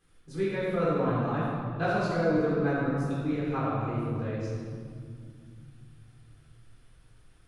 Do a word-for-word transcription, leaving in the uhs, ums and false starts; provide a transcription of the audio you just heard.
As we go further on in life, let us go with the remembrance that we have had our playful days.